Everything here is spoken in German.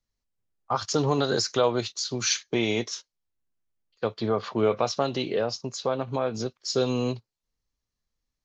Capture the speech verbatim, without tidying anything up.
achtzehnhundert ist, glaube ich, zu spät. Ich glaube, die war früher. Was waren die ersten zwei nochmal? siebzehn.